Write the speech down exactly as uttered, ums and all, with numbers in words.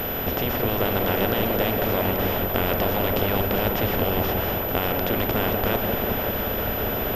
Actief wilde en een herinnering denken, dan uh, daar vond ik heel prettig. Maar uh, toen ik naar bed